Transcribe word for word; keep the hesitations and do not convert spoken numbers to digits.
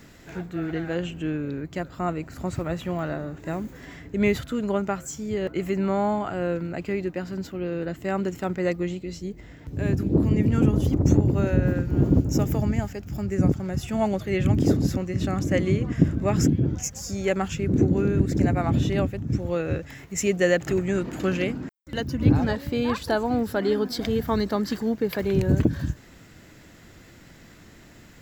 de l'élevage de caprins avec transformation à la ferme, mais surtout une grande partie euh, événements, euh, accueil de personnes sur le, la ferme, d'être ferme pédagogique aussi. Euh, donc on est venu aujourd'hui pour euh, s'informer, en fait, prendre des informations, rencontrer des gens qui sont, sont déjà installés, voir ce, ce qui a marché pour eux ou ce qui n'a pas marché, en fait, pour euh, essayer d'adapter au mieux notre projet. L'atelier qu'on a fait juste avant, où il fallait retirer, enfin on était en petit groupe et il fallait... Euh,